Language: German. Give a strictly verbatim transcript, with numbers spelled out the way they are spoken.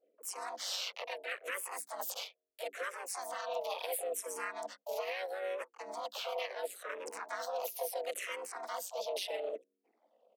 Was ist das? Wir kochen zusammen, wir essen zusammen. Warum wird keiner aufräumen? Warum ist das so getrennt vom restlichen Schönen?